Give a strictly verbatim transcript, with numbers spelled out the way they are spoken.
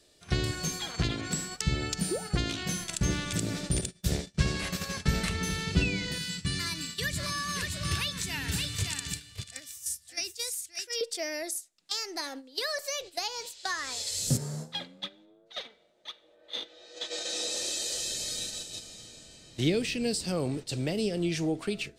Creatures and the music they inspire. The ocean is home to many unusual creatures.